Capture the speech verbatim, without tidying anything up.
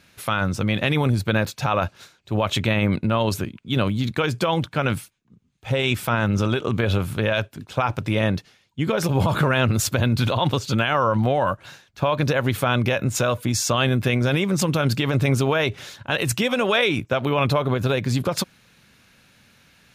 fans. I mean, anyone who's been out to Tallaght to watch a game knows that, you know, you guys don't kind of pay fans a little bit of yeah, clap at the end. You guys will walk around and spend almost an hour or more talking to every fan, getting selfies, signing things, and even sometimes giving things away. And it's given away that we want to talk about today, because you've got some